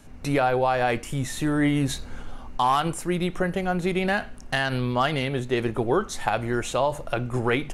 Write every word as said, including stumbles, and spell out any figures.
D I Y I T series on three D printing on Z D Net, and my name is David Gewirtz. Have yourself a great